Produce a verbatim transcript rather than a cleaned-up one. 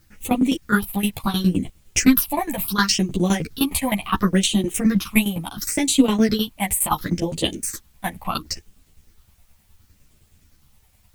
from the earthly plane. Transform the flesh and blood into an apparition from a dream of sensuality and self-indulgence." Unquote.